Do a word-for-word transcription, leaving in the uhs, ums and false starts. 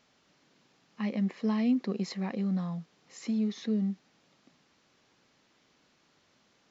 I am flying to Israel now see you soon